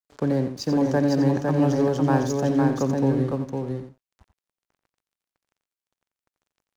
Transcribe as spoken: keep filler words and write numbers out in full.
ponent simultàniament amb les dues mans, tan lluny com pugui.